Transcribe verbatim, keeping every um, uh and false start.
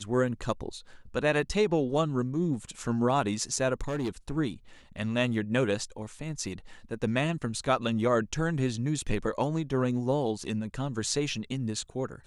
were in couples, but at a table one removed from Roddy's sat a party of three, and Lanyard noticed, or fancied, that the man from Scotland Yard turned his newspaper only during lulls in the conversation in this quarter.